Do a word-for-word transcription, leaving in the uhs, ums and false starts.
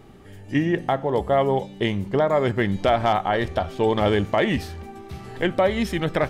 y ha colocado en clara desventaja a esta zona del país. El país y nuestras